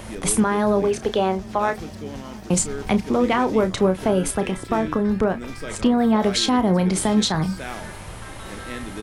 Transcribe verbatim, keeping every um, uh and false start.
The smile always began far and flowed outward to her face like a sparkling brook, stealing out of shadow into sunshine.